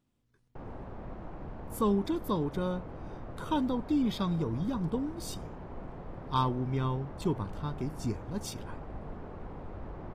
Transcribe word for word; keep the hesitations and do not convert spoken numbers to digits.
走着走着，看到地上有一样东西，阿乌喵就把它给捡了起来。